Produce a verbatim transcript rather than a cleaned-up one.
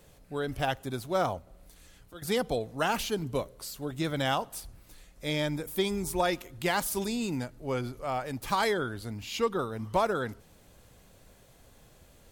were impacted as well. For example, ration books were given out, and things like gasoline was uh, and tires and sugar and butter and